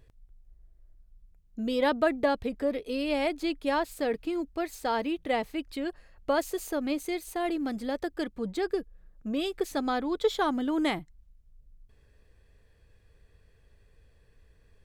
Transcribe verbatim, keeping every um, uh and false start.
मेरा बड्डा फिकर एह् ऐ जे क्या सड़कें उप्पर सारी ट्रैफिक च बस समें सिर साढ़ी मंजला तक्कर पुज्जग। में इक समारोह् च शामल होना ऐ।